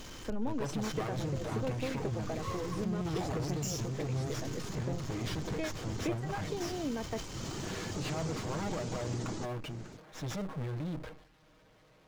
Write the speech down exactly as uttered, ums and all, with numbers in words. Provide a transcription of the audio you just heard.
その門が閉まってたのですごい遠いところからこうズームアップして写真を撮ったりしてたんですけど、で別の日にまたIch habe Freude an deinem Gebauten. Sie sind mir lieb.